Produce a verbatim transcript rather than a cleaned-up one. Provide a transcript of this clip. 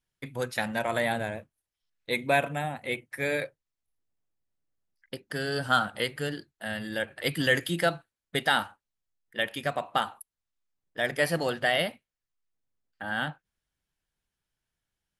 एक बहुत शानदार वाला याद आ रहा है। एक बार ना एक एक हाँ एक लड़, एक लड़की का पिता, लड़की का पप्पा लड़के से बोलता है। हाँ